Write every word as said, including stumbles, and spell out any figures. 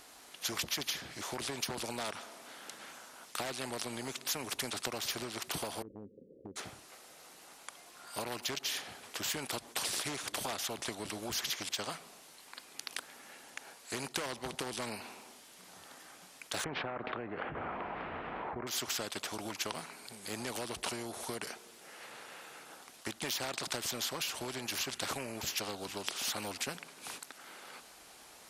зөрчиж их хурлын чуулганаар гайлын болон нэмэгдсэн өртгийн дотроос чөлөөлөх тухай хуулийг оруулж ирж төсвийн тодтол хийх тухай асуудлыг бол өгүүлсэж хэлж байгаа. Энэтэй холбогдуулан дахин шаардлагыг хөрөлсөх сайдад хөргүүлж байгаа. Энэний гол утга юу гэхээр бидний шаардлага тавьснаас хойш хуулийн зөвшөөрөл дахин үүсэж байгааг бол сануулж байна.